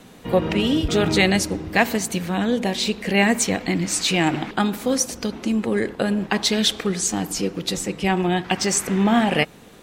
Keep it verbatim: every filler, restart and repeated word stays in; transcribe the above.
Copii, George Enescu ca festival, dar și creația enesciană. Am fost tot timpul în aceeași pulsație cu ce se cheamă acest mare.